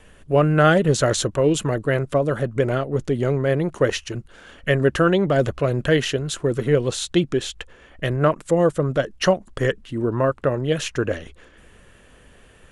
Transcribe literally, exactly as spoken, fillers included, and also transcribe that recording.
One night, as I suppose my grandfather had been out with the young man in question, and returning by the plantations where the hill is steepest, and not far from that chalk pit you remarked on yesterday,